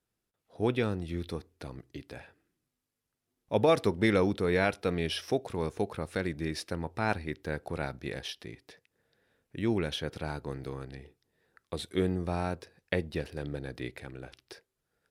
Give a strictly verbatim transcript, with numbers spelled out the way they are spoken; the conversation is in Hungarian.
Hogyan jutottam ide? A Bartók Béla úton jártam, és fokról fokra felidéztem a pár héttel korábbi estét. Jól esett rágondolni. Az önvád egyetlen menedékem lett.